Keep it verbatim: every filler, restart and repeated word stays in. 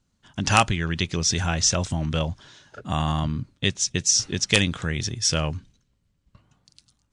on top of your ridiculously high cell phone bill. Um, it's it's it's getting crazy. So